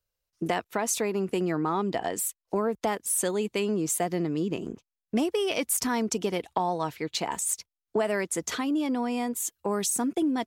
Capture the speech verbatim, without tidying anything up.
That frustrating thing your mom does, or that silly thing you said in a meeting. Maybe it's time to get it all off your chest, whether it's a tiny annoyance or something much